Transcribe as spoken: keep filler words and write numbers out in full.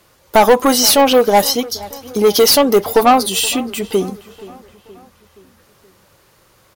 Par opposition géographique, il est question des provinces du sud du pays.